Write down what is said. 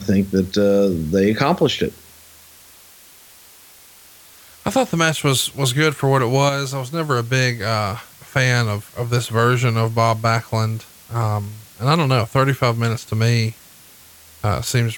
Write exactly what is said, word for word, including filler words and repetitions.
think that uh, they accomplished it. I thought the match was, was good for what it was. I was never a big, uh, fan of, of this version of Bob Backlund. Um, and I don't know, thirty-five minutes to me, uh, seems